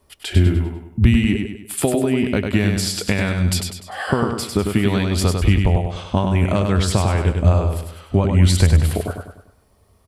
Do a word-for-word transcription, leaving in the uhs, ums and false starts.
to be fully against and hurt the feelings of people on the other side of what you stand for.